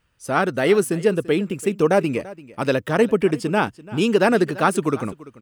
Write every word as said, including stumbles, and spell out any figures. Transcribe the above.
Sir, தயவு செஞ்சு அந்த பெயிண்டிங்ஸை தொடாதீங்க. அதுல கறை பட்டுடுச்சுன்னா நீங்க தான் அதுக்கு காசு கொடுக்கணும்.